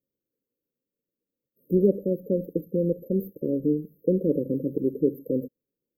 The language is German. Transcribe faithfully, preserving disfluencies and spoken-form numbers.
Dieser Preisgleich ist nur mit Kampfpreisen unter der Rentabilitätsgrenze